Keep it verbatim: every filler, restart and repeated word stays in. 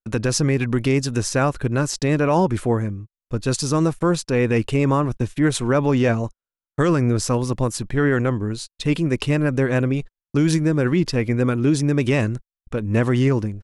that the decimated brigades of the South could not stand at all before him, but just as on the first day they came on with the fierce rebel yell, hurling themselves upon superior numbers, taking the cannon of their enemy, losing them and retaking them and losing them again, but never yielding.